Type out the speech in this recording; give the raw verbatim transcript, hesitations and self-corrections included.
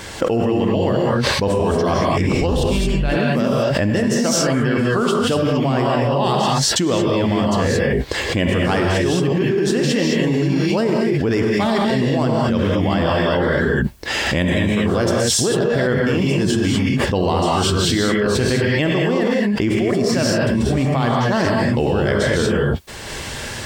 over Lemoore before dropping a close game to Dyuba and then suffering their first W I L loss to El Diamante. Hanford High is still in a good position in league play with a five and one W I L record. And Hanford West split a pair of games this week, the loss versus Sierra Pacific and the win, a forty-seven to twenty-five triumph over Exeter.